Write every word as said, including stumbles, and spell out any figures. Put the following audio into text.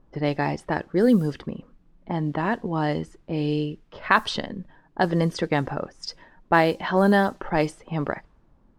today, guys, that really moved me. And that was a caption of an Instagram post by Helena Price Hambrecht.